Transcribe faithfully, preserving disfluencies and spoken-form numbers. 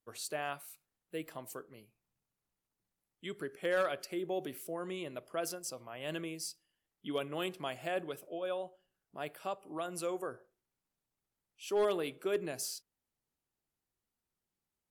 Your staff, they comfort me. You prepare a table before me in the presence of my enemies. You anoint my head with oil. My cup runs over. Surely goodness